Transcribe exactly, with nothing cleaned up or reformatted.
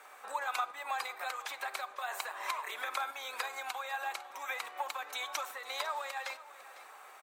Bura mapima ni karuchita kapasa. Remember me nganye mboya la tuve ni poverty chose ni yawe yale.